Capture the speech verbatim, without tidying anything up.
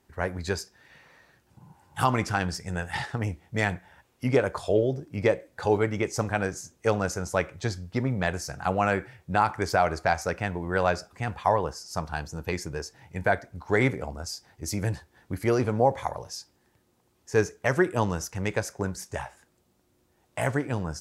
right? We just, how many times in the, I mean, man, you get a cold, you get COVID, you get some kind of illness, and it's like, just give me medicine. I want to knock this out as fast as I can. But we realize, okay, I'm powerless sometimes in the face of this. In fact, grave illness is even, we feel even more powerless. It says, every illness can make us glimpse death. Every illness